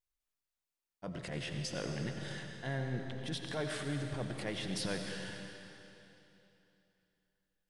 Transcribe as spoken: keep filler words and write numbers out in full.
publications that are in it, and just go through the publication. So